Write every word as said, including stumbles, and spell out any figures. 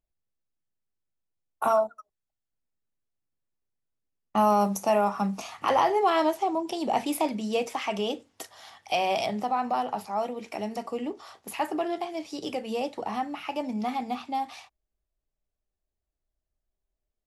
اه. اه بصراحة، على الأقل مع مثلا ممكن يبقى في سلبيات في حاجات، آه ان طبعا بقى الأسعار والكلام ده كله، بس حاسة برضو ان احنا في إيجابيات، وأهم حاجة منها ان احنا